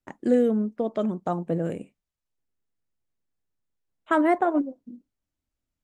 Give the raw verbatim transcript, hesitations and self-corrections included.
ลืมตัวตนของตองไปเลยทำให้ตอง